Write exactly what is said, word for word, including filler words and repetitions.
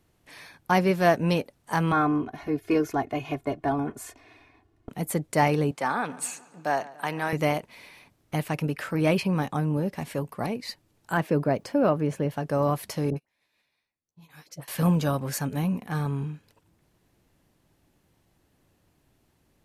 I've ever met a mum who feels like they have that balance. It's a daily dance, but I know that if I can be creating my own work, I feel great. I feel great too, obviously, if I go off to, you know, to a film job or something. Um,